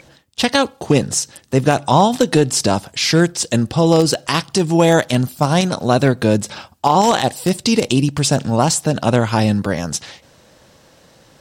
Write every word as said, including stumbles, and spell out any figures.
Check out Quince. They've got all the good stuff, shirts and polos, activewear, and fine leather goods, all at fifty to eighty percent less than other high-end brands.